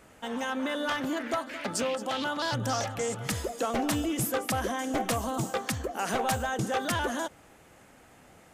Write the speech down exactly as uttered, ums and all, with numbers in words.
अंगा में लांगे दो जो बनवा धके टंगली से पहांग दो आहवा जला